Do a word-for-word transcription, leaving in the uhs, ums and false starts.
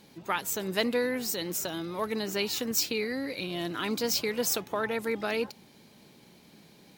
brought some vendors and some organizations here, and I'm just here to support everybody.